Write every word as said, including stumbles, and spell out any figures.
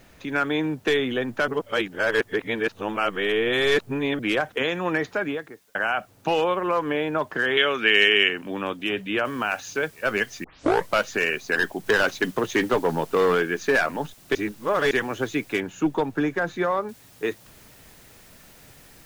y lenta bailar en esto una vez ni un día en una estadía que estará por lo menos creo de unos diez días más, a ver si se, se recupera al cien por ciento como todos le deseamos. Si lo haremos así que en su complicación es